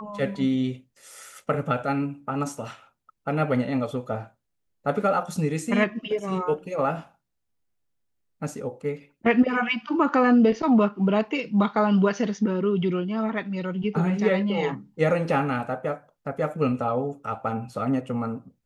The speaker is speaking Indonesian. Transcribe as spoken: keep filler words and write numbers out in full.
jadi Oh, perdebatan panas lah karena banyak yang nggak suka. Tapi kalau aku sendiri sih Red masih Mirror. oke lah, masih oke. Red Mirror itu bakalan besok bak- berarti bakalan buat series baru judulnya Red Mirror gitu Ah iya itu rencananya ya. ya rencana, tapi aku, tapi aku belum tahu kapan. Soalnya cuman